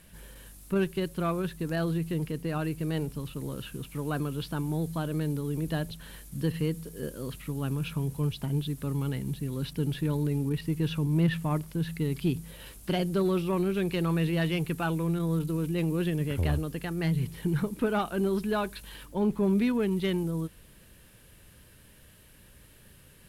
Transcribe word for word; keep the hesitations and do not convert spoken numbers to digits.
perquè trobes que Bèlgica, en què teòricament els, els problemes estan molt clarament delimitats, de fet els problemes són constants i permanents i les tensions lingüístiques són més fortes que aquí, tret de les zones en què només hi ha gent que parla una de les dues llengües i en aquest cas no té cap mèrit, no? Però en els llocs on conviuen gent de les